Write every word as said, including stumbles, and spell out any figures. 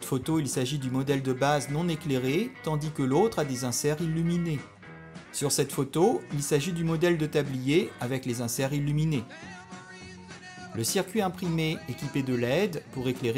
photo, il s'agit du modèle de base non éclairé, tandis que l'autre a des inserts illuminés. Sur cette photo, il s'agit du modèle de tablier avec les inserts illuminés. Le circuit imprimé équipé de L E D pour éclairer